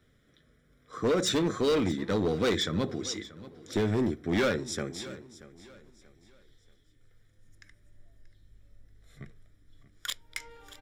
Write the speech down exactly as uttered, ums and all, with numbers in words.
合情合理的，我为什么不信？因为你不愿意相信。